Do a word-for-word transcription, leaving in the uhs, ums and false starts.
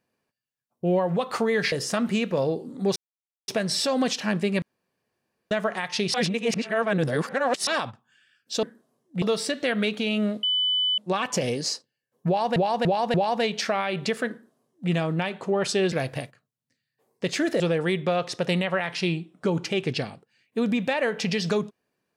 Or what career should some people will spend so much time thinking about never actually so they'll sit there making lattes while they while they while they while they try different, you know, night courses that I pick. The truth is, so they read books, but they never actually go take a job. It would be better to just go